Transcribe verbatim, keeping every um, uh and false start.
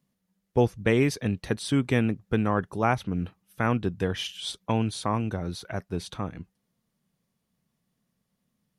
Both Bays and Tetsugen Bernard Glassman founded their own sanghas at this time.